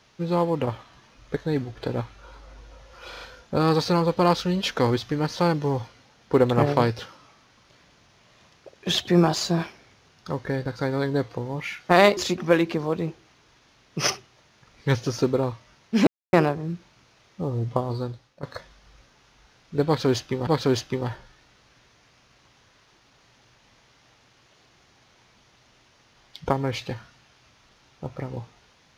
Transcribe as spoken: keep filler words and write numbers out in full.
Závoda. Pěkný buk teda. E, zase nám zapadá sluníčko, vyspíme se nebo půjdeme na fight? Vyspíme se. OK, tak tady to někde polož. Hej, střík veliký vody. Jak jsi to sebral? Já nevím. No, bázen. Tak. Kde pak se vyspíme? Pak se vyspíme. Tam ještě. Napravo.